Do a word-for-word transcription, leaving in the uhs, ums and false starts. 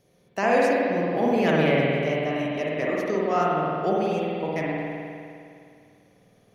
täysin mun omia mielipiteitäni ja ne perustuu vaan mun omiin kokemuksiin.